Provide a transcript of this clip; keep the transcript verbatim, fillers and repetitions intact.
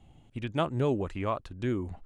He did not know what he ought to do.